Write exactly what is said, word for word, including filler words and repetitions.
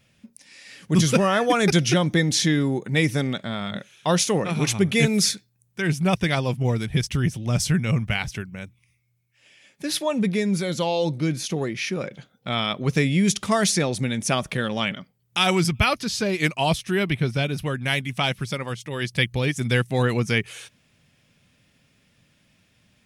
Which is where I wanted to jump into, Nathan, uh, our story, which begins... There's nothing I love more than history's lesser-known bastard men. This one begins as all good stories should, uh, with a used car salesman in South Carolina. I was about to say in Austria, because that is where ninety-five percent of our stories take place, and therefore it was a...